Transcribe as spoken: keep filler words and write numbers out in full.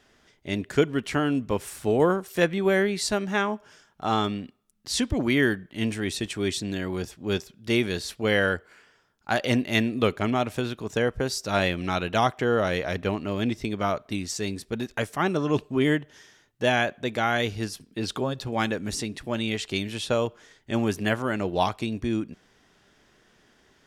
and could return before February somehow. Um, super weird injury situation there with, with Davis where, I, and, and look, I'm not a physical therapist. I am not a doctor. I, I don't know anything about these things, but it, I find it a little weird that the guy is, is going to wind up missing twenty-ish games or so and was never in a walking boot.